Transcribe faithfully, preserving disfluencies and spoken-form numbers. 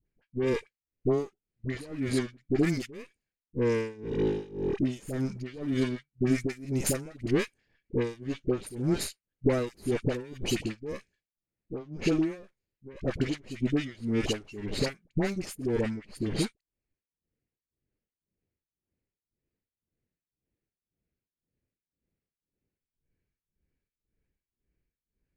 ve bu güzel yüzeyliklerin gibi e, insan, güzel yüzeylikleri dediğin insanlar gibi e, vücut derslerimiz gayet yaparalı bir şekilde olmuş oluyor ve akıcı bir şekilde yüzmeye çalışıyoruz. Sen hangi stili öğrenmek istiyorsun?